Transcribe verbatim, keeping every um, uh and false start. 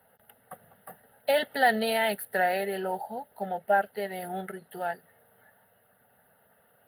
Él planea extraer el ojo como parte de un ritual.